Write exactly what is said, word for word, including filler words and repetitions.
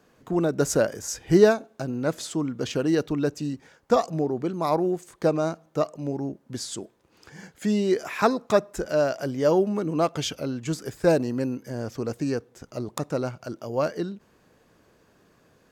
تكون دسائس. هي النفس البشرية التي تأمر بالمعروف كما تأمر بالسوء. في حلقة اليوم نناقش الجزء الثاني من ثلاثية القتلة الأوائل.